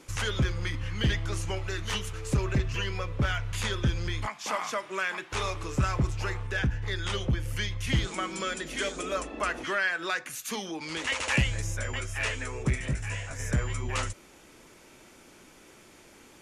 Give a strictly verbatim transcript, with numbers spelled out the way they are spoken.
feeling me. Niggas want that juice, so they dream about killing me. Chalk, chalk line the club, cause I was draped out in Louis V. Kill my money, double up, I grind like it's two of me. They say what's happening with it, I say we work.